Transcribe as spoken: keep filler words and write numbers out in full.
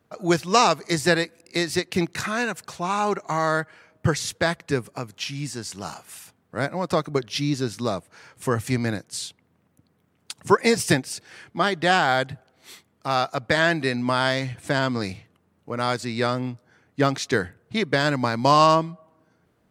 with love is that it is it can kind of cloud our perspective of Jesus' love, right? I want to talk about Jesus' love for a few minutes. For instance, my dad uh, abandoned my family when I was a young youngster. He abandoned my mom,